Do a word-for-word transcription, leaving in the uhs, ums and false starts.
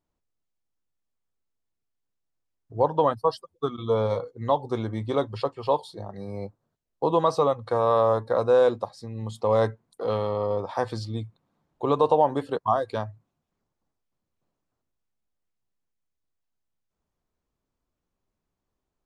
وبرضه ما ينفعش تاخد ال- النقد اللي بيجي لك بشكل شخصي يعني. خده مثلا ك... كأداة لتحسين مستواك، آه، حافز ليك. كل ده طبعا بيفرق معاك يعني.